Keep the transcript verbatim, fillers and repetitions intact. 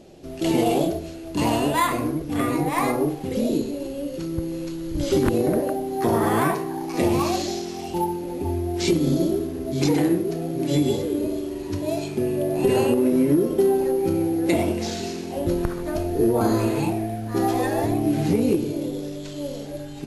K L M N O P. Q R S T U V. W X Y Z.